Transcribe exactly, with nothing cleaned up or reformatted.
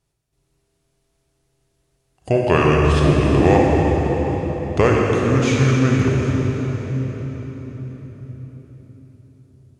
今回のエピソードではだいきゅう週目に